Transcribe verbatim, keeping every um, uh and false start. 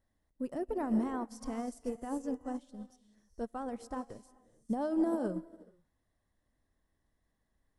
We open our mouths to ask a thousand questions, but Father, stop us. No, no.